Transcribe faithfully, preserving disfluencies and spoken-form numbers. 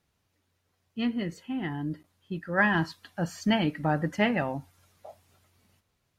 In his hand he grasped a snake by the tail.